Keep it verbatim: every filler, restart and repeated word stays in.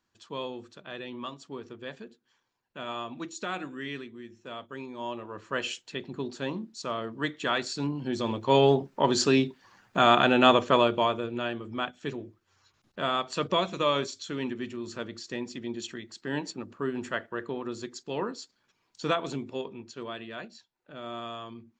twelve to eighteen months worth of effort, um, which started really with uh, bringing on a refreshed technical team. So Rick Jason, who's on the call, obviously, uh, and another fellow by the name of Matt Fittle. Uh, so both of those two individuals have extensive industry experience and a proven track record as explorers. So that was important to eighty-eight. Um,